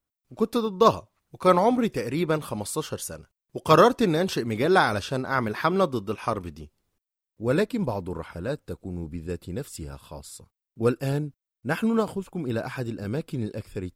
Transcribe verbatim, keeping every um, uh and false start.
وكنت ضدها، وكان عمري تقريبا خمستاشر سنة، وقررت ان انشئ مجلة علشان اعمل حملة ضد الحرب دي. ولكن بعض الرحلات تكون بذات نفسها خاصة، والآن نحن نأخذكم إلى أحد الأماكن الأكثر